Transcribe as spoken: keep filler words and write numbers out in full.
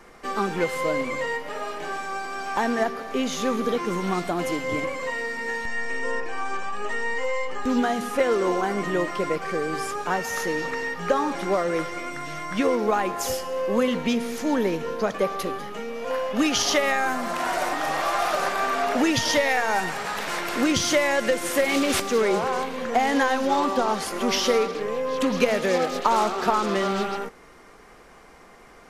anglophone. Et je voudrais que vous m'entendiez bien. To my fellow Anglo-Québécois, I say, don't worry, your rights will be fully protected. We share, we share, we share the same history, and I want us to shape together our common